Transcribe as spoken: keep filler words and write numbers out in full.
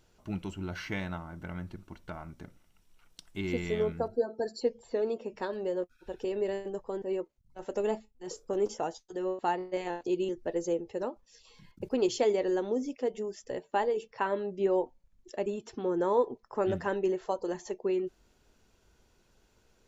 appunto sulla scena è veramente importante. Sì, sono E proprio percezioni che cambiano, perché io mi rendo conto, io la fotografia adesso con i social devo fare i reel per esempio, no? E quindi scegliere la musica giusta e fare il cambio ritmo, no? Quando mm, cambi le foto, la sequenza